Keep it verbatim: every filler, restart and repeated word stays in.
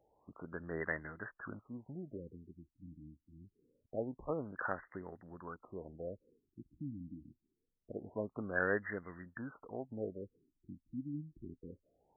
answered the maid, I noticed, to infuse new blood into this beauty by repairing the costly old woodwork here and there with human beauty. But it was like the marriage of a reduced old noble to beauty and paper.